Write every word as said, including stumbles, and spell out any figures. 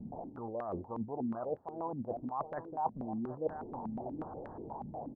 gloves, those little metal filings that come off that crap and you use it.